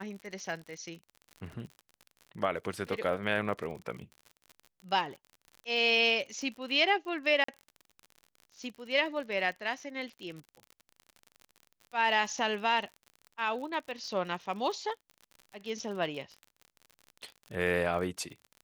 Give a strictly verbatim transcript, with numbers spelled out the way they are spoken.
más interesante, sí. Ujú. Vale, pues te Pero, toca, me da una pregunta a mí. vale. Eh, si pudieras volver a, si pudieras volver atrás en el tiempo para salvar a una persona famosa, ¿a quién salvarías? Eh, Avicii.